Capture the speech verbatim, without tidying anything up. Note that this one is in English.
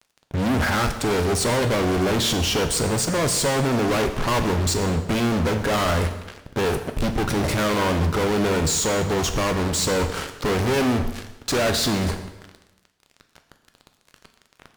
You have to, it's all about relationships, and it's about solving the right problems and being the guy that people can count on to go in there and solve those problems. So for him to actually